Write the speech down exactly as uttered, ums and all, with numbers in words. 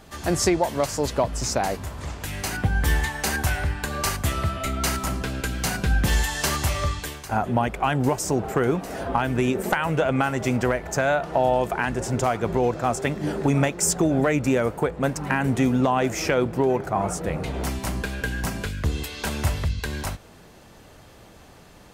and see what Russell's got to say. Uh, Mike, I'm Russell Prue. I'm the founder and managing director of Anderton Tiger Broadcasting. We make school radio equipment and do live show broadcasting.